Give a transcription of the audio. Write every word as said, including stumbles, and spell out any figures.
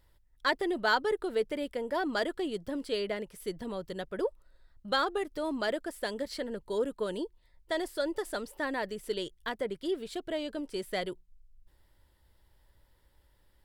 అతను బాబర్కు వ్యతిరేకంగా మరొక యుద్ధం చేయడానికి సిద్ధమవుతున్నప్పుడు, బాబర్తో మరొక సంఘర్షణను కోరుకోని, తన సొంత సంస్థానాధీశులే అతడికి విషప్రయోగం చేశారు.